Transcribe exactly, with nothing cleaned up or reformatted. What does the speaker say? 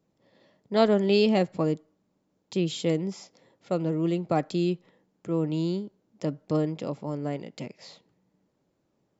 not only have politicians from the ruling party borne the brunt of online attacks